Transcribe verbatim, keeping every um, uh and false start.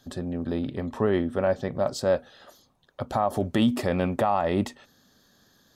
continually improve. And I think that's a, a powerful beacon and guide